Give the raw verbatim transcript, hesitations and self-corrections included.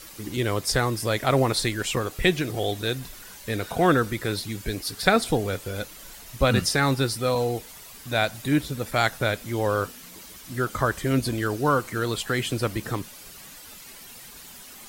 you know, it sounds like, I don't want to say you're sort of pigeonholed in a corner because you've been successful with it, but mm. it sounds as though that due to the fact that your your cartoons and your work, your illustrations have become